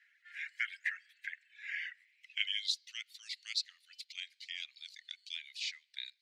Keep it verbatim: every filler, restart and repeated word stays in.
That interesting thing. And his first press conference playing the piano, I think I played of Chopin.